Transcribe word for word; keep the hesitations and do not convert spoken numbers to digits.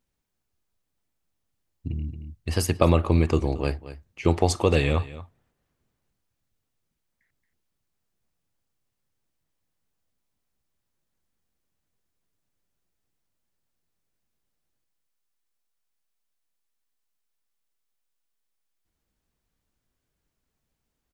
Hmm. Et ça, c'est pas mal comme méthode en vrai. Tu en penses quoi d'ailleurs?